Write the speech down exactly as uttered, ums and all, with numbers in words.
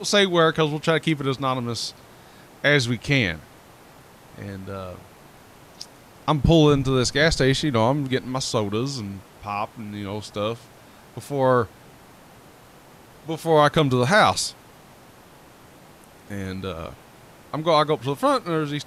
say where, because we'll try to keep it as anonymous as we can. And uh, I'm pulling into this gas station. You know, I'm getting my sodas and pop and, you know, stuff before before I come to the house. And uh, I'm go. I go up to the front, and there's these